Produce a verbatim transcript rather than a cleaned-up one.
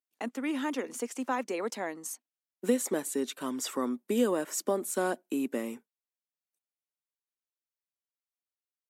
and three hundred sixty-five day returns. This message comes from B O F sponsor eBay.